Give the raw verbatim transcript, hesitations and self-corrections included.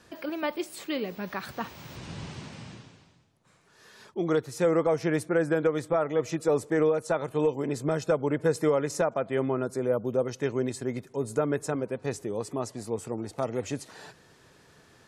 კლიმატის ცვლილება გახდა. უნგრეთის ევროკავშირის პრეზიდენტობის ფარგლებში წელს პირველად საქართველოს ღვინის მასშტაბური ფესტივალის საპატიო მონაწილეა ბუდაპეშტი ღვინის რიგით ოცდამეცამეტე ფესტივალს მასპინძლოს, რომლის ფარგლებშიც